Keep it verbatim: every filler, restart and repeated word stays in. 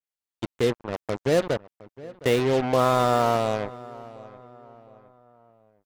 que teve na fazenda, tem uma